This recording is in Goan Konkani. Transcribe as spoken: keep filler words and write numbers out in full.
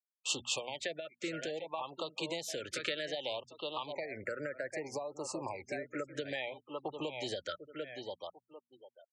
शिक्षणाच्या बाबतीत जर आमकां कितें सर्च केलें जाल्यार आमकां इंटरनेटाचेर जाय तशी म्हायती उपलब्ध मेळ उपलब्ध जाता उपलब्ध जाता उपलब्ध जाता